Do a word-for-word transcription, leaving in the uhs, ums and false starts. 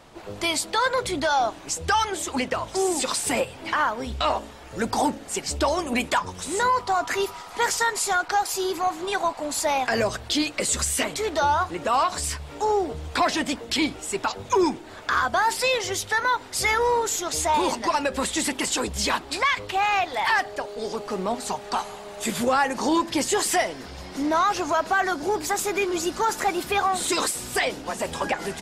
T'es Stone ou tu dors? Les Stones ou les Doors? Ouh. Sur scène. Ah oui. Oh, le groupe, c'est les Stones ou les Doors? Non, Tantrif, personne sait encore s'ils vont venir au concert. Alors qui est sur scène? Tu dors? Les Doors? Où? Quand je dis qui, c'est pas où. Ah ben si, justement, c'est où sur scène? Pourquoi me poses-tu cette question idiote? Laquelle? Attends, on recommence encore. Tu vois le groupe qui est sur scène? Non, je vois pas le groupe, ça c'est des musicos très différents. Sur scène, Noisette, regarde-tu.